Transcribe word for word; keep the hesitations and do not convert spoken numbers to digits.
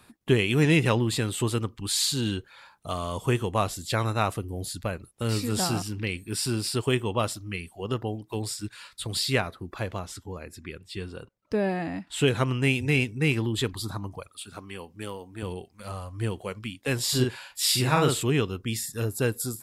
对，因为那条路线说真的不是呃辉狗 bus 加拿大分公司办的，但是这是是美是是辉狗 bus 美国的公司从西雅图派 bus 过来这边接人。对，所以他们那那那个路线不是他们管的，所以他们没有没有没有呃没有关闭，但是其他的所有的 B C 呃在这